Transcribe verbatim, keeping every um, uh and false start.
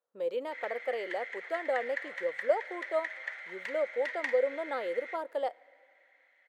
மெரினா கடற்கரையில புத்தாண்டு அன்னைக்கு எவ்ளோ கூட்டம். இவ்ளோ கூட்டம் வரும்னு நான் எதிர்பார்க்கல.